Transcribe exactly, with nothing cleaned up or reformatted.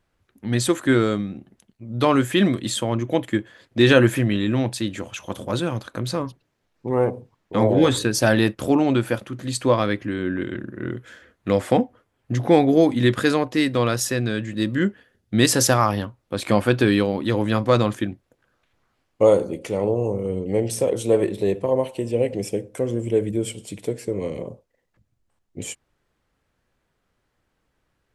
Mais sauf que euh, dans le film, ils se sont rendus compte que déjà le film il est long, tu sais, il dure, je crois, trois heures, un truc comme ça, hein. Ouais, Et en gros, ouais. ça, ça allait être trop long de faire toute l'histoire avec le, le- le- l'enfant. Du coup, en gros, il est présenté dans la scène euh, du début, mais ça sert à rien. Parce qu'en fait, euh, il, re- il revient pas dans le film. Ouais, et clairement, euh, même ça, je l'avais, je l'avais pas remarqué direct, mais c'est vrai que quand j'ai vu la vidéo sur TikTok, ça m'a.